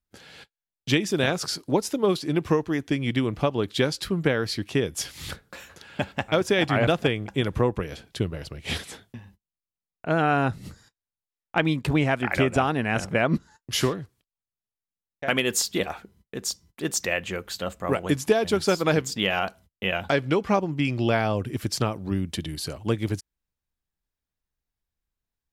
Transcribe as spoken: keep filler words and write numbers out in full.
Jason asks, what's the most inappropriate thing you do in public just to embarrass your kids? I would say I do nothing inappropriate to embarrass my kids. Uh, I mean, can we have your kids on and ask yeah. them? Sure. I mean, it's, yeah, it's it's dad joke stuff, probably. Right. It's dad joke stuff, and I have, yeah, yeah. I have no problem being loud if it's not rude to do so. Like, if it's